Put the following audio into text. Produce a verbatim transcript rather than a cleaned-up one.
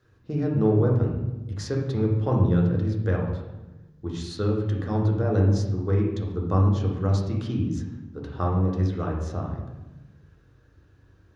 He had no weapon excepting a poniard at his belt, which served to counterbalance the weight of the bunch of rusty keys that hung at his right side.